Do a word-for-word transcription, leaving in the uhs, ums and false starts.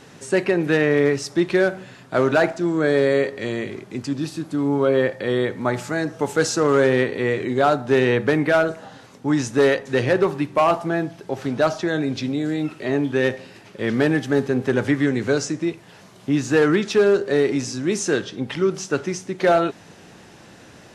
Second uh, speaker, I would like to uh, uh, introduce you to uh, uh, my friend Professor uh, uh, Irad uh, Bengal, who is the, the head of Department of Industrial Engineering and uh, uh, Management at Tel Aviv University. His, uh, research, uh, his research includes statistical